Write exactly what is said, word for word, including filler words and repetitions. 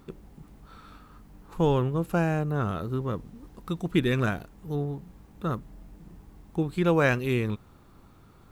โหนก็แฟนอ่ะคือแบบคือกูผิดเองแหละกูแบบกูคิดระแวงเอง